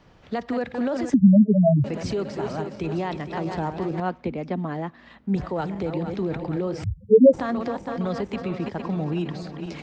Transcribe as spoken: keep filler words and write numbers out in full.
La tuberculosis es una infección bacteriana causada por una bacteria llamada Mycobacterium tuberculosis. Por lo tanto, no se tipifica como virus.